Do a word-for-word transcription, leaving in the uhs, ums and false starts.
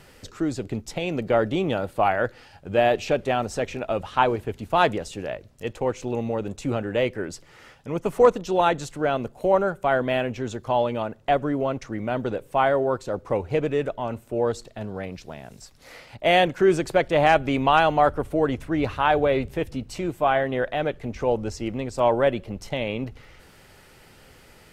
Crews have contained the Gardenia fire that shut down a section of Highway fifty-five yesterday. It torched a little more than two hundred acres. And with the fourth of July just around the corner, fire managers are calling on everyone to remember that fireworks are prohibited on forest and rangelands. And crews expect to have the mile marker forty-three Highway fifty-two fire near Emmett controlled this evening. It's already contained.